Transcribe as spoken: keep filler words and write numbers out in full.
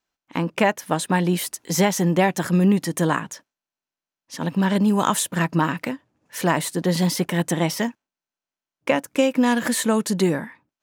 En Cat was maar liefst zesendertig minuten te laat. Zal ik maar een nieuwe afspraak maken? Fluisterde zijn secretaresse. Cat keek naar de gesloten deur.